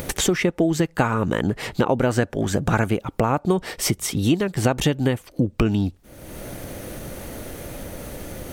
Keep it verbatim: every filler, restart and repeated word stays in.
což je pouze kámen, na obraze pouze barvy a plátno, sice jinak zabředne v úplný